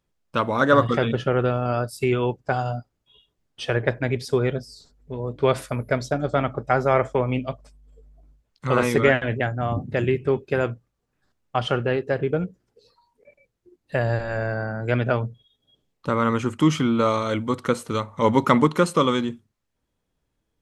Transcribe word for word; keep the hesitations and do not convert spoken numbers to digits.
طب وعجبك ولا خالد ايه؟ بشارة ده سي او بتاع شركات نجيب ساويرس وتوفى من كام سنة، فأنا كنت عايز أعرف هو مين أكتر. فبس ايوه. جامد يعني، اه كان ليه توك كده بعشر دقايق تقريبا. آه جامد أوي. طب انا ما شفتوش ال- البودكاست ده، هو بو- كان بودكاست ولا فيديو؟